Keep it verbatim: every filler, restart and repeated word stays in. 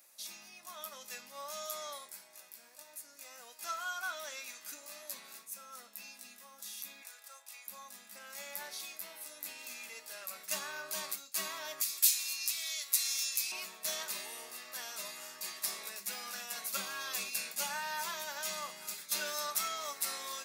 しいものでも必ずへ衰えゆく、そう意味を知る時を迎え足を踏み入れた別れ深い消えていった女を夢となバイバイ